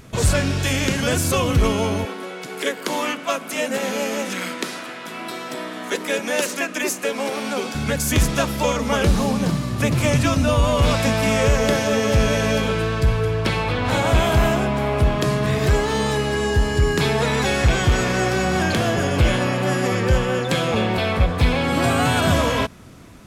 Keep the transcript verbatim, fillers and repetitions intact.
Sentirme solo, ¿qué culpa tiene de que en este triste mundo no exista forma alguna de que yo no te quiera?